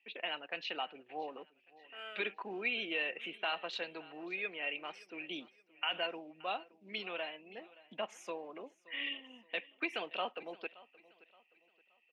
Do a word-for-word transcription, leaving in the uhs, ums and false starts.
e hanno cancellato il volo, per cui eh, si stava facendo buio, mi è rimasto lì ad Aruba, minorenne, da solo, e qui sono tra l'altro molto